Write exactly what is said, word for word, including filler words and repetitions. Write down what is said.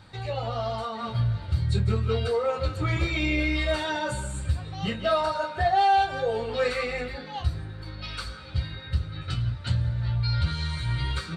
To build the world between us, you know that they won't win.